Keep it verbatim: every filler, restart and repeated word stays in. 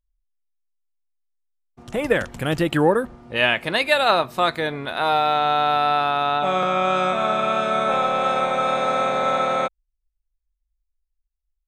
Hey there, can I take your order? Yeah, can I get a fucking, uh... uh...